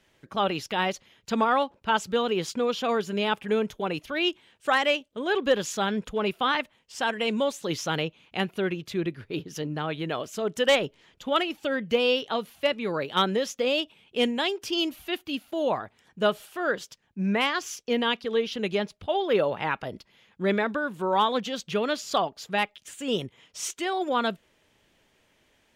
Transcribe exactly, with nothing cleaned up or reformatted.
Cloudy skies. Tomorrow, possibility of snow showers in the afternoon, twenty-three. Friday, a little bit of sun, twenty-five. Saturday, mostly sunny and thirty-two degrees. And now you know. So today, twenty-third day of February. On this day, in nineteen fifty-four, the first mass inoculation against polio happened. Remember, virologist Jonas Salk's vaccine, still one of